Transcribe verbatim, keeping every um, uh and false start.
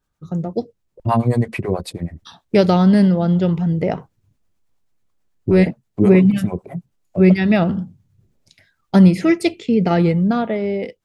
간다고? 당연히 필요하지. 야, 나는 완전 반대야. 왜? 왜? 왜 왜냐, 그렇게 생각해? 어, 왜냐면, 아니, 솔직히 나 옛날에